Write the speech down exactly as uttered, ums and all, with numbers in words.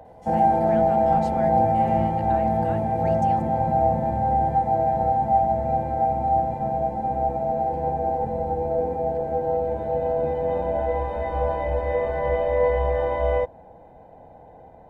I'm around on Poshmark, and I've got great deals.